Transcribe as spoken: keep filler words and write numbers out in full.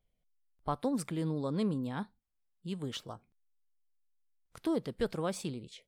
Потом взглянула на меня и вышла. «Кто это, Петр Васильевич?»